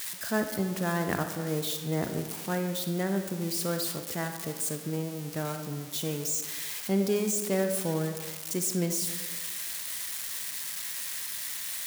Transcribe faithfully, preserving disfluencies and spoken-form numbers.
cut and dried operation that requires none of the resourceful tactics of man and dog in the chase, and is, therefore, dismissed